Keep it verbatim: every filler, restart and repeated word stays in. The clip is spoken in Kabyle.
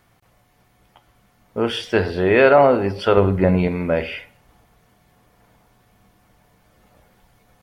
Ur stehzay ara di ttrebga n yemma-k.